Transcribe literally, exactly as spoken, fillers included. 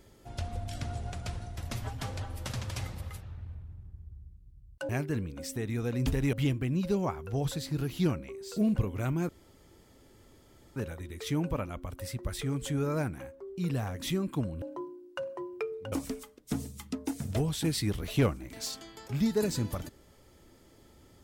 Del Ministerio del Interior. Bienvenido a Voces y Regiones, un programa de la Dirección para la Participación Ciudadana y la Acción Comunitaria. Voces y Regiones, líderes en participación